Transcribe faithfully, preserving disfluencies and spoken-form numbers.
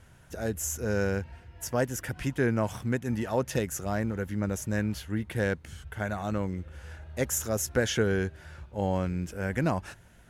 als äh, zweites Kapitel noch mit in die Outtakes rein oder wie man das nennt, Recap, keine Ahnung, extra Special und äh, genau.